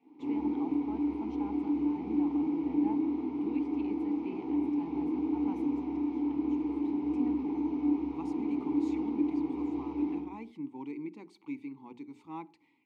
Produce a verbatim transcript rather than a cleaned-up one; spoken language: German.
schweren Aufkäufe von Staatsanleihen der Euro-Länder durch die E Z B als teilweise verfassungswidrig eingestuft. Tina Kuhn. Was will die Kommission mit diesem Verfahren erreichen, wurde im Mittagsbriefing heute gefragt.